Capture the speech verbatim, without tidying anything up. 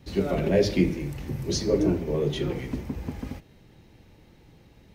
जो फाइनलाइज की थी उसी वक्त हमको बहुत अच्छी लगी थी।